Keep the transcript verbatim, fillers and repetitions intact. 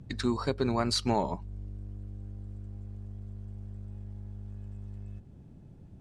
It will happen once more.